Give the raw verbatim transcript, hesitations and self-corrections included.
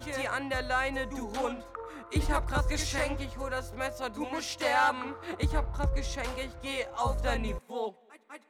hier an der Leine, du Hund. Ich hab krass Geschenk, ich hol das Messer, du musst sterben. Ich hab krass Geschenk, ich geh auf dein Niveau.